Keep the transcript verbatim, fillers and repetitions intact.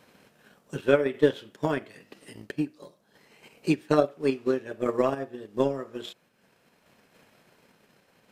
was very disappointed in people. He felt we would have arrived at more of a